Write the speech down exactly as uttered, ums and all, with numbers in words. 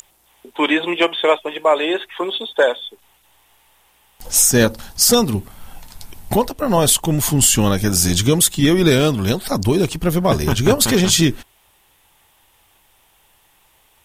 o turismo de observação de baleias, que foi um sucesso. Certo. Sandro, conta para nós como funciona, quer dizer, digamos que eu e Leandro, Leandro tá doido aqui para ver baleia, digamos que a gente